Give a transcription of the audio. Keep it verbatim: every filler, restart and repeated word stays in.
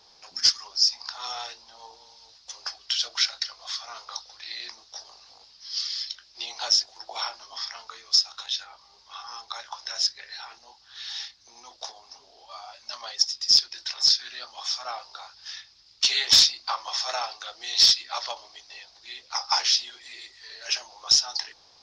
ubucuruzi nka n'ukuntu tuja gushakira amafaranga kure n'ukuntu n'inka zigurwa hano amafaranga yose akaja mu mahanga ariko ndasigaye hano n'ukuntu n'ama institution de transfert y'amafaranga kenshi amafaranga menshi ava mu minembwe aje aja mu masantre